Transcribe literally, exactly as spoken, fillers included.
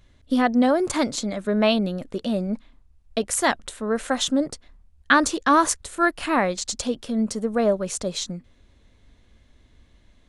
He had no intention of remaining at the inn, except for refreshment, and he asked for a carriage to take him to the railway station.